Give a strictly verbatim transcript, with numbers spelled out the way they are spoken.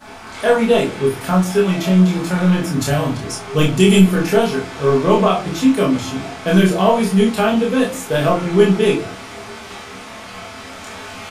Every day, with constantly changing tournaments and challenges, like digging for treasure or a robot Pachinko machine. And there's always new timed events that help you win big.